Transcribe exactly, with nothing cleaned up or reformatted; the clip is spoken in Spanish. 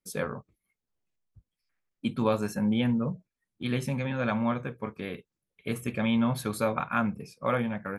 cerro. Y tú vas descendiendo y le dicen camino de la muerte porque este camino se usaba antes. Ahora hay una carretera